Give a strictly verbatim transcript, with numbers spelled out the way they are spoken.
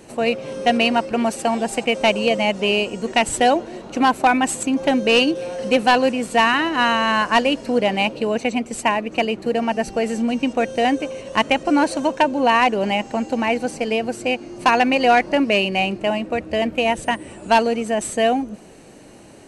Foi também uma promoção da Secretaria, né, de Educação, de uma forma assim também de valorizar a, a leitura, né, que hoje a gente sabe que a leitura é uma das coisas muito importantes, até para o nosso vocabulário, né, quanto mais você lê, você fala melhor também, né, então é importante essa valorização